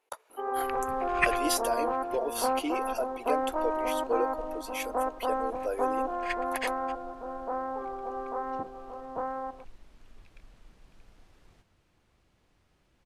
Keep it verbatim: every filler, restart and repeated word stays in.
At this time, Borowski had begun to publish smaller compositions for piano and violin.